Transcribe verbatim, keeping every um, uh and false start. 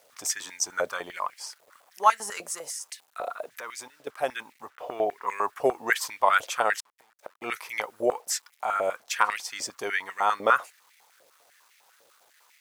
decisions in their daily lives. Why does it exist? Uh, there was an independent report, or a report written by a charity looking at what uh, charities are doing around math.